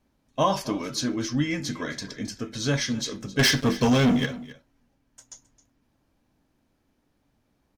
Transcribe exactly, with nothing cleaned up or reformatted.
Afterwards it was reintegrated into the possessions of the Bishop of Bologna.